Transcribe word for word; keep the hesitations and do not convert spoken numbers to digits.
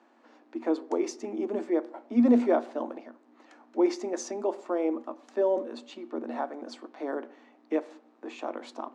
because wasting, even if you have, even if you have film in here, wasting a single frame of film is cheaper than having this repaired if the shutter stops.